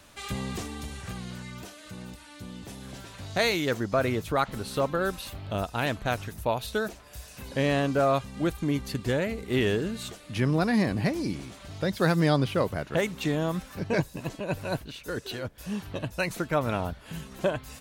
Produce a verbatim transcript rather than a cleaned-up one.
Hey everybody, it's Rock of the Suburbs. Uh, I am Patrick Foster, and uh, with me today is... Jim Lenahan. Hey, thanks for having me on the show, Patrick. Hey, Jim. Sure, Jim. Thanks for coming on.